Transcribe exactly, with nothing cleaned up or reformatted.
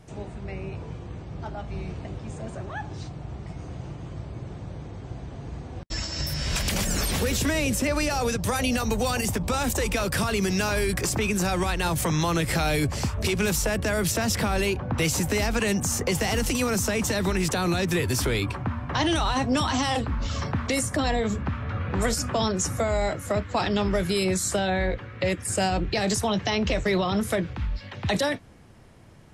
All for me. I love you. Thank you so, so much. Which means here we are with a brand new number one. It's the birthday girl, Kylie Minogue. Speaking to her right now from Monaco. People have said they're obsessed, Kylie. This is the evidence. Is there anything you want to say to everyone who's downloaded it this week? I don't know. I have not had this kind of response for, for quite a number of years. So it's, um, yeah, I just want to thank everyone for, I don't